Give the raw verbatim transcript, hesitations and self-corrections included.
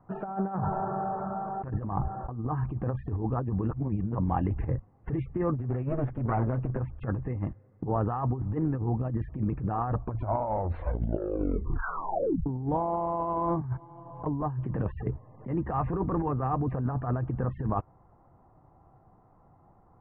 तर्जुमा अल्लाह की तरफ से होगा जो मुल्क का मालिक है। फरिश्ते और जिब्राइल उसकी बारगाह की तरफ चढ़ते हैं। वो अजाब उस दिन में होगा जिसकी मिकदार पचास अल्लाह अल्लाह की तरफ से, यानी काफिरों पर वो अजाब उस अल्लाह ताला की तरफ से वाक़